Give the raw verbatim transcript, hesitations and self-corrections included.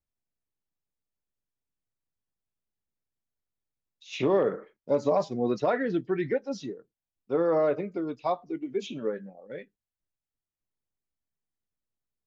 Sure. That's awesome. Well, the Tigers are pretty good this year. They're, uh, I think they're the top of their division right now, right?